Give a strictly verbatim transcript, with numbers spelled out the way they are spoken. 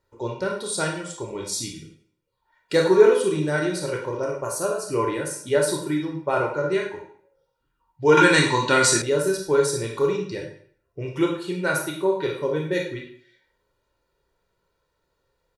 con tantos años como el siglo, que acudió a los urinarios a recordar pasadas glorias y ha sufrido un paro cardíaco. Vuelven a encontrarse días después en el Corinthians, un club gimnástico que el joven Beckwith